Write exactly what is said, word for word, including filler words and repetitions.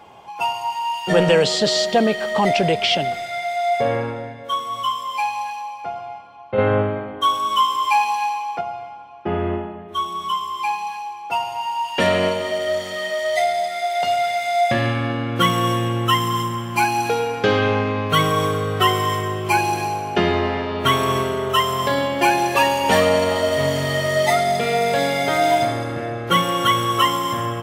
when there is systemic contradiction.